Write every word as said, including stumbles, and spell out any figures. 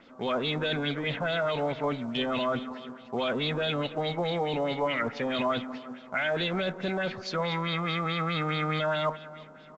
وإذا البحار فجرت وإذا القبور بعثرت علمت نفس ما